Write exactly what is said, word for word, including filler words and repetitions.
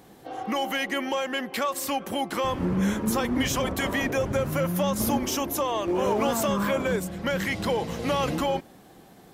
Nur wegen meinem Inkasso-Programm zeigt mich heute wieder der Verfassungsschutz an. Los Angeles, Mexiko, Narco.